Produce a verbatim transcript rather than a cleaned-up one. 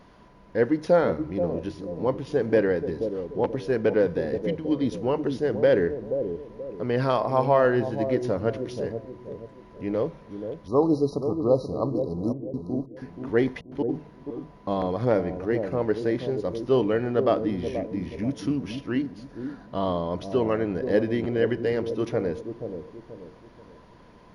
Every time, you know, just one percent better at this, one percent better at that. If you do at least one percent better, I mean, how, how hard is it to get to one hundred percent? You know? As long as it's a progression, I'm getting new people, great people. Um, I'm having great conversations. I'm still learning about these these YouTube streets. Uh, I'm still learning the editing and everything. I'm still trying to